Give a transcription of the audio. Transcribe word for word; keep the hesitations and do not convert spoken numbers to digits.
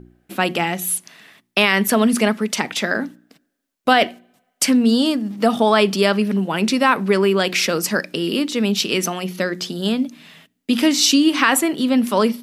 I guess, and someone who's going to protect her. But to me, the whole idea of even wanting to do that really like shows her age. I mean, she is only thirteen because she hasn't even fully